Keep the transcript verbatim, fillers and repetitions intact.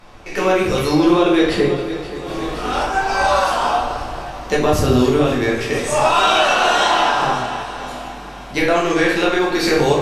एक बारी हजूर वाल वेखे ते बस हजूर वाल वेखे जेड़ा उन्हें वेख लवे वो किसी होर